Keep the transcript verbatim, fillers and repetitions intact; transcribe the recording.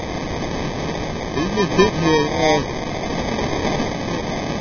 He's just sitting there, uh,